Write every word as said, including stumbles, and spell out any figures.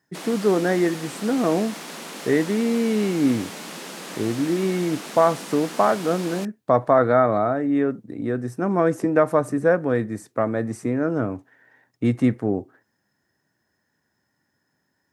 Estudou, né? E ele disse, não, ele ele passou pagando, né? Pra pagar lá. E eu, e eu disse, não, mas o ensino da Facisa é bom. Ele disse, pra medicina não. E tipo,